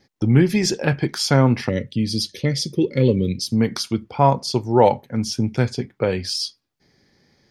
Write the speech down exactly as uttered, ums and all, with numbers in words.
The movie's epic soundtrack uses classical elements mixed with parts of rock and synthetic bass.